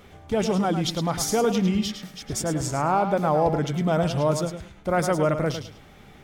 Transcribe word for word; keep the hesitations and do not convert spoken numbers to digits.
que a jornalista Marcela Diniz, especializada na obra de Guimarães Rosa, traz agora para a gente.